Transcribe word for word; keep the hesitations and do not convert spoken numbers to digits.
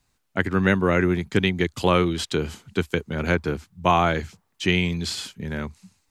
I could remember I couldn't even get clothes to, to fit me. I'd had to buy jeans, you know,